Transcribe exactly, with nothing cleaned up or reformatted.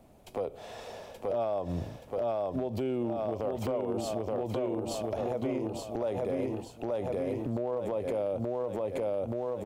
But, but, um, but um, we'll do uh, with our we'll throwers, do, uh, with our we'll throwers, do with heavy leg day, leg day, more of like a, more of like a, more of